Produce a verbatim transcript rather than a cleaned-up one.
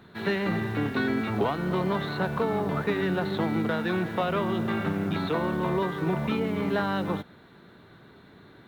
Cuando nos acoge la sombra de un farol y solo los murciélagos